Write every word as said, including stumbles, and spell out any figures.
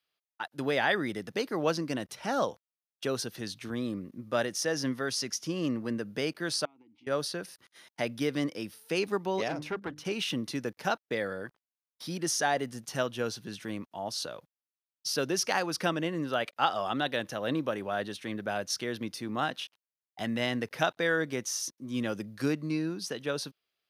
the way I read it, the baker wasn't going to tell Joseph his dream. But it says in verse sixteen, when the baker saw that Joseph had given a favorable yeah. interpretation to the cupbearer, he decided to tell Joseph his dream also. So this guy was coming in and he's like, uh-oh, I'm not going to tell anybody what I just dreamed about. It scares me too much. And then the cupbearer gets, you know, the good news that Joseph